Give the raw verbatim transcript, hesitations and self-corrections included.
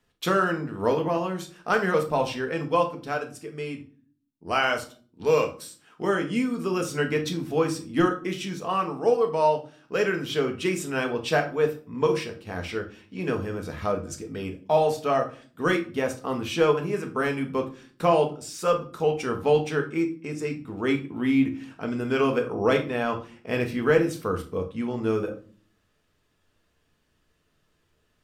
turned rollerballers. I'm your host, Paul Scheer, and welcome to How Did This Get Made? Last Looks, where you, the listener, get to voice your issues on rollerball. Later in the show, Jason and I will chat with Moshe Kasher. You know him as a How Did This Get Made all-star, great guest on the show, and he has a brand new book called Subculture Vulture. It is a great read. I'm in the middle of it right now, and if you read his first book, you will know that